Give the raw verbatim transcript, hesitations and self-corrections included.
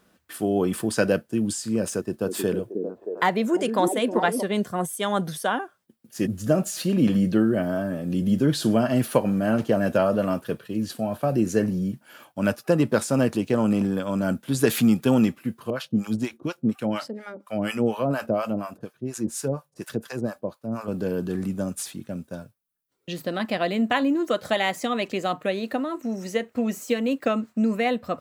Il faut, il faut s'adapter aussi à cet état de fait-là. Avez-vous des conseils pour assurer une transition en douceur? C'est d'identifier les leaders, hein? Les leaders souvent informels qui sont à l'intérieur de l'entreprise. Il faut en faire des alliés. On a tout le temps des personnes avec lesquelles on, est, on a le plus d'affinité, on est plus proche, qui nous écoutent, mais qui ont, qui ont un aura à l'intérieur de l'entreprise. Et ça, c'est très, très important là, de, de l'identifier comme tel. Justement, Caroline, parlez-nous de votre relation avec les employés. Comment vous vous êtes positionnée comme nouvelle propriétaire?